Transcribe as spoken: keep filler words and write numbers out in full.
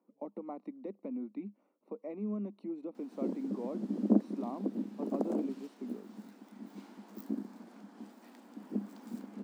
automatic death penalty for anyone accused of insulting God, Islam, or other religious figures.